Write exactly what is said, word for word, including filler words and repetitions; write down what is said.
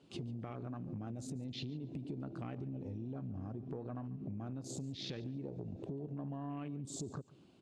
ഉണ്ടാകണം. മനസ്സിനെ ക്ഷീണിപ്പിക്കുന്ന കാര്യങ്ങൾ എല്ലാം മാറിപ്പോകണം. മനസ്സും ശരീരവും പൂർണ്ണമായും സുഖ